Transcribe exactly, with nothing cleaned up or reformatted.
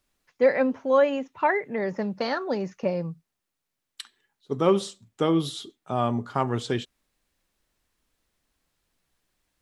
Their employees, partners, and families came. So those, those um, conversations